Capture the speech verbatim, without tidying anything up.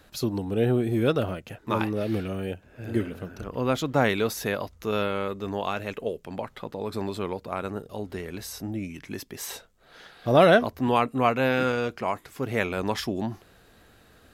Episodenummeret i huet, det har jeg ikke. Men Nei. Det er mulig å google frem til. Og det er så deilig å se at uh, det nå er helt åpenbart at Alexander Sørloth er en aldeles nydelig spiss. Han er det. At nå er, nå er det klart for hele nasjonen.